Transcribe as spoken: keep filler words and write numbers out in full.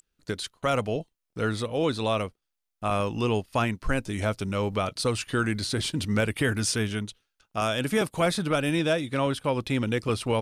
that's credible. There's always a lot of uh, little fine print that you have to know about Social Security decisions, Medicare decisions. Uh, and if you have questions about any of that, you can always call the team at Nicholas Wealth